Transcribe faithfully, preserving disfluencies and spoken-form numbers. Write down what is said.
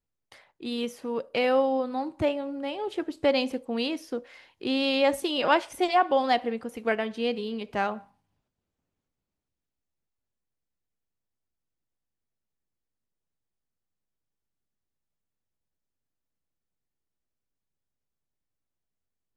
Isso, eu não tenho nenhum tipo de experiência com isso. E assim, eu acho que seria bom, né, pra mim conseguir guardar um dinheirinho e tal.